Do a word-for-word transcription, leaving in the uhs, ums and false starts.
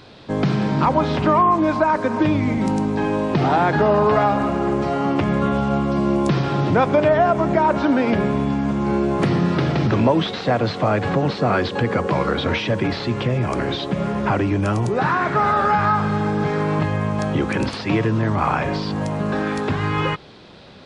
I was strong as I could be, like a rock. Nothing ever got to me. The most satisfied full-size pickup owners are Chevy C K owners. How do you know? Like a rock. You can see it in their eyes.